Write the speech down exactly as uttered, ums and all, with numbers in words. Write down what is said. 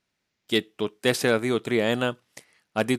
και το τέσσερα δύο τρία ένα αντί